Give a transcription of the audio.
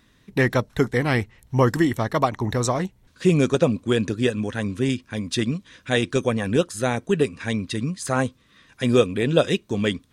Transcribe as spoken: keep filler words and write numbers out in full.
Đề cập thực tế này, mời quý vị và các bạn cùng theo dõi. Khi người có thẩm quyền thực hiện một hành vi hành chính hay cơ quan nhà nước ra quyết định hành chính sai, ảnh hưởng đến lợi ích của mình,